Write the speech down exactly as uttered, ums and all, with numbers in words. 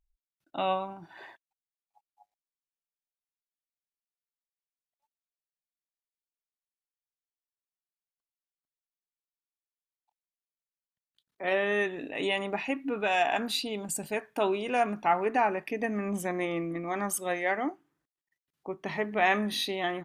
اه. آه، يعني بحب بقى امشي مسافات طويلة، متعودة على كده من زمان، من وانا صغيرة. كنت احب امشي يعني